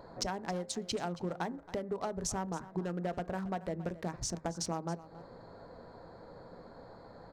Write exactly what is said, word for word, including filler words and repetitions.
bacaan ayat suci Al-Quran, dan doa bersama guna mendapat rahmat dan berkah serta keselamatan.